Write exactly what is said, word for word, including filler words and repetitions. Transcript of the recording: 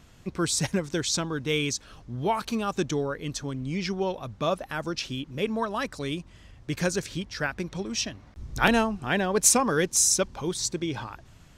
percent of their summer days walking out the door into unusual above average heat made more likely because of heat trapping pollution. I know, I know, it's summer, it's supposed to be hot.